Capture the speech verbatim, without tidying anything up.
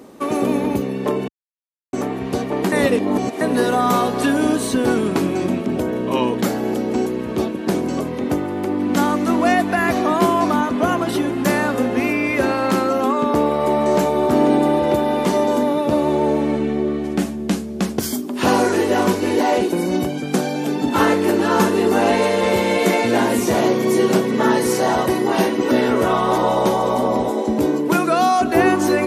Ended all too soon. Oh. On the way back home, I promise you'd never be alone. Hurry, don't be late. I can hardly wait. I said to myself when we're old.